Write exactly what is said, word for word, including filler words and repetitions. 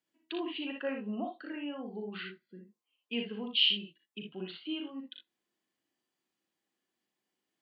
туфелькой в мокрые лужицы, и звучит, и пульсирует